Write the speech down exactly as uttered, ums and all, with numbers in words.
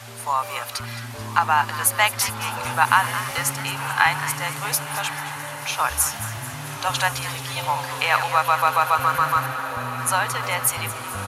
vorwirft. Aber Respekt gegenüber allen ist eben eines der größten Versprechen Scholz. Doch statt die Regierung eher ober sollte der C D U